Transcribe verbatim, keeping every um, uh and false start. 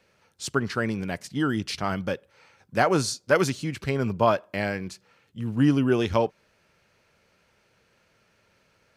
spring training the next year each time. But that was that was a huge pain in the butt, and you really, really hope